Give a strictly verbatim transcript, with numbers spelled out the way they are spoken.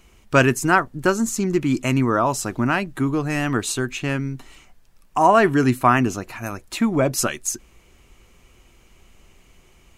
but it's not, doesn't seem to be anywhere else. Like when I Google him or search him, all I really find is like kind of like two websites.